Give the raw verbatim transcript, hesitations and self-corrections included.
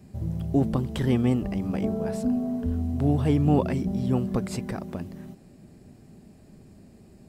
upang krimen ay maiwasan. Buhay mo ay iyong pagsikapan.